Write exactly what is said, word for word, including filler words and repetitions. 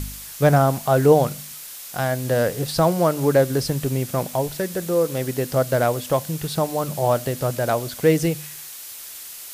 when I'm alone. And uh, if someone would have listened to me from outside the door, maybe they thought that I was talking to someone, or they thought that I was crazy.